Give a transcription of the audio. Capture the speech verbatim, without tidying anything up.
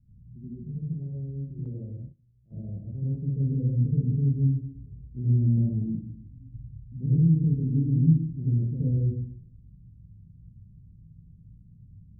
We took him away to a, uh, a fortress over there and put in prison. And um, what do you think it means when it says,